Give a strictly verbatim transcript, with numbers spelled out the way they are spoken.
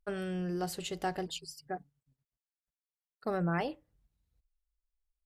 con la società calcistica. Come mai?